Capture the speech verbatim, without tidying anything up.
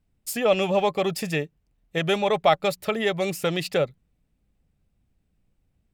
ଖୁସି ଅନୁଭବ କରୁଛି ଯେ ଏବେ ମୋର ପାକସ୍ଥଳୀ ଏବଂ ସେମିଷ୍ଟର